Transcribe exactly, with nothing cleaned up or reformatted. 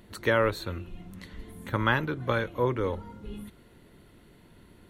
garrison, commanded by Odo.